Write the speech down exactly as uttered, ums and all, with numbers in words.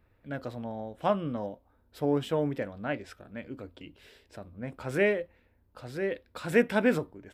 なんかそのファンの総称みたいなのはないですからね、宇垣さんのね。風風風食べ族です